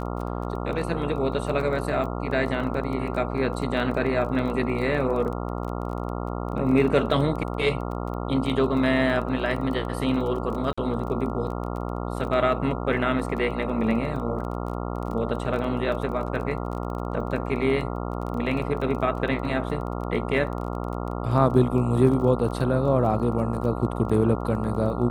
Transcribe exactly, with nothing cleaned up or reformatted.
चलिए सर, मुझे बहुत अच्छा लगा वैसे आपकी राय जानकर, ये काफ़ी अच्छी जानकारी आपने मुझे दी है। और उम्मीद करता हूँ कि इन चीज़ों को मैं अपनी लाइफ में जैसे इन्वॉल्व करूँगा तो मुझको भी बहुत सकारात्मक परिणाम इसके देखने को मिलेंगे। और बहुत अच्छा लगा मुझे आपसे बात करके। तब तक के लिए मिलेंगे, फिर कभी बात करेंगे आपसे। Take care. हाँ बिल्कुल, मुझे भी बहुत अच्छा लगा और आगे बढ़ने का, खुद को डेवलप करने का